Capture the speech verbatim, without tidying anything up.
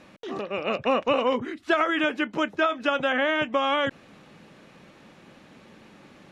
Oh, oh, oh, sorry doesn't put thumbs on the handbar.